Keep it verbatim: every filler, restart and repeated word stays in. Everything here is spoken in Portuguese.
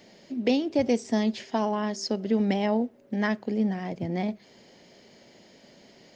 Bem interessante falar sobre o mel na culinária, né?